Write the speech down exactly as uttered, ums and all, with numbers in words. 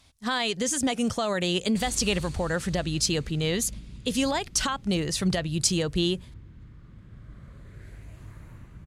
Hi, this is Megan Cloherty, investigative reporter for W T O P News. If you like top news from W T O P,